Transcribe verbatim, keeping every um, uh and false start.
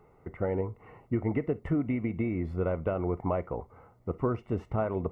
training, you can get the two D V Ds that I've done with Michael. The first is titled